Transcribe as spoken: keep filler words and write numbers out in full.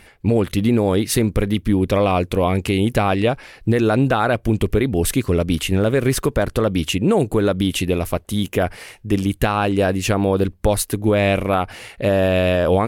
molti di noi, sempre di più tra l'altro anche in Italia, nell'andare appunto per i boschi con la bici, nell'aver riscoperto la bici, non quella bici della fatica, dell'Italia diciamo del post guerra eh, o